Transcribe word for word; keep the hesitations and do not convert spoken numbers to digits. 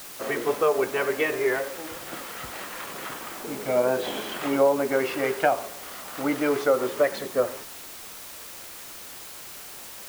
People thought we'd never get here because we all negotiate tough. We do, so does Mexico.